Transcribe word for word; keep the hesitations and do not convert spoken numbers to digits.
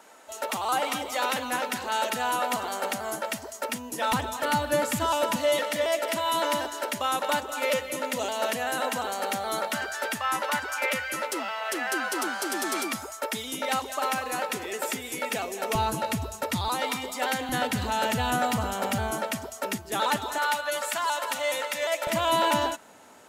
आई जाना घरवा जाता वे सभे देखा बाबा के दुआरवा बाबा के दुआरवा पिया परदेसी रउआ आई जाना घरवा जाता वे सभे देखा